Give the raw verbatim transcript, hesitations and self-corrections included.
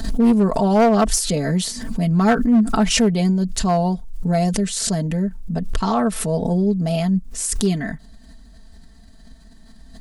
We were all upstairs when Martin ushered in the tall, rather slender, but powerful old man, Skinner.